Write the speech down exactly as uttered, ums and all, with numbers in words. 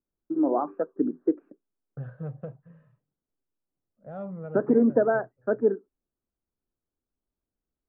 ما بعرفش اكتب السكشن. يا عم انا فاكر انت بقى فاكر